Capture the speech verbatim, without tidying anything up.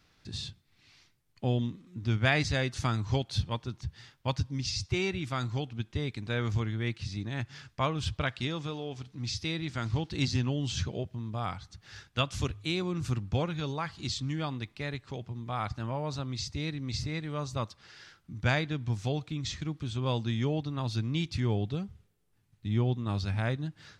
Om de wijsheid van God, wat het, wat het mysterie van God betekent. Dat hebben we vorige week gezien. Hè? Paulus sprak heel veel over het mysterie van God is in ons geopenbaard. Dat voor eeuwen verborgen lag, is nu aan de kerk geopenbaard. En wat was dat mysterie? Het mysterie was dat beide bevolkingsgroepen, zowel de Joden als de niet-Joden, de Joden als de heidenen,